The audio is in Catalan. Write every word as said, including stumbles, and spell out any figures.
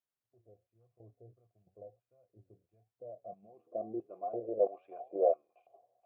La situació fou sempre complexa i subjecta a molts canvis de mans i negociacions.